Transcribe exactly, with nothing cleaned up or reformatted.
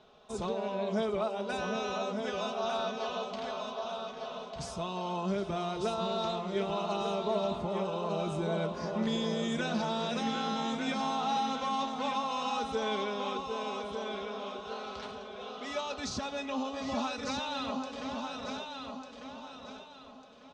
صاحب علم صاحب علم یا ابا فاضل میر حرم یا ابا فاضل بیاد شب نهم محرم